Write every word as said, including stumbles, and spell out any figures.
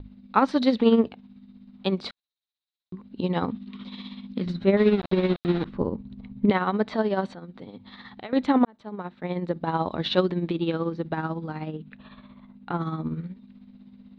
Also, just being in tune, you know, it's very, very beautiful. Now, I'm gonna tell y'all something. Every time I tell my friends about or show them videos about like um